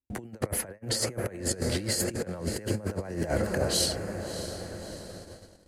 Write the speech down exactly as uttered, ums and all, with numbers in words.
punt de referència paisatgístic en el terme de Valld'Arques.